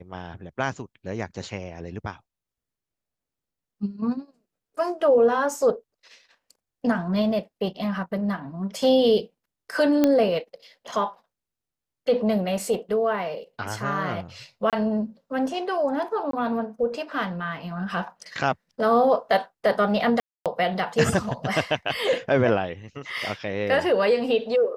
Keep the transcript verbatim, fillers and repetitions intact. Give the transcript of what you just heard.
มาแบบล่าสุดแล้วอยากจะแชร์อะไรหรือเปล่าอืมเพิ่งดูล่าสุดหนังใน Netflix เองค่ะเป็นหนังที่ขึ้นเรตท็อปติดหนึ่งในสิบด้วยอ่ใช่าวันวันที่ดูน่าจะประมาณวันพุธที่ผ่านมาเองมั้งคะครับ แล้วแต่แต่ตอนนี้อันดับตกไปอันดับที่สองแล้ว ไม่เป็นไรโอเค ก็ถือว่ายังฮิตอยู่